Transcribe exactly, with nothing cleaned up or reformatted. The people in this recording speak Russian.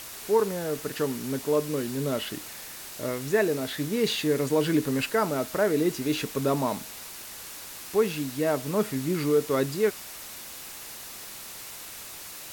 форме, причем накладной, не нашей. Взяли наши вещи, разложили по мешкам и отправили эти вещи по домам. Позже я вновь вижу эту одежду.